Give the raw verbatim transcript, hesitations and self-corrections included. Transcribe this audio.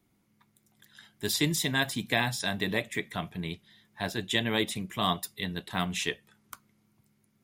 The Cincinnati Gas and Electric Company has a generating plant in the township.